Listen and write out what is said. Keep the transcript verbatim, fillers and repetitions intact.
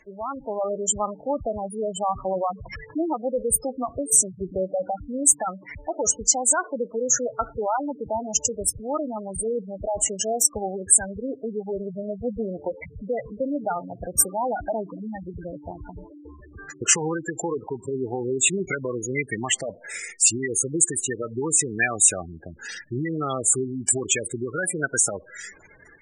Іванко, Валерій Жванко та Надія Жахалова. Книга буде доступна у всіх бібліотеках міста. Також під час заходу порушили актуальне питання щодо створення музею Дмитра Чижевського в Олександрії у його рідному будинку, де донедавна працювала районна бібліотека. Якщо говорити коротко про його величину, треба розуміти масштаб цієї особистості, яка досі не осягнута. Він на своїй творчій автобіографії написав: